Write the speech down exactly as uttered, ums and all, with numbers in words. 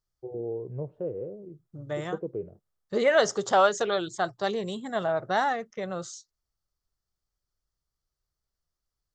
O no sé, ¿eh? ¿Tú qué Vea. te opinas? Yo no he escuchado eso, lo del salto alienígena, la verdad, es que nos